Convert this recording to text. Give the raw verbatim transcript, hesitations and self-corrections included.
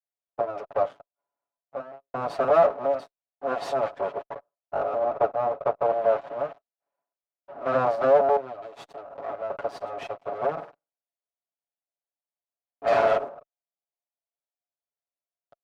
tanıdıklar. Mesela mevsim yapıyorduk. Kadın kapalı mevsimi. Biraz daha böyle geçti. Alakasız bir şekilde.